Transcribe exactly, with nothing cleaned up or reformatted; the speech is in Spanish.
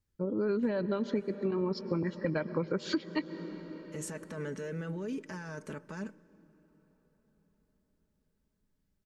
O sea, no sé qué tenemos con escalar cosas. Exactamente, de me voy a atrapar